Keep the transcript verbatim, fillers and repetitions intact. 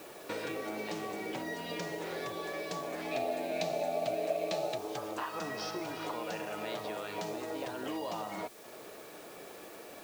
Apre un sulco vermelho in media lua.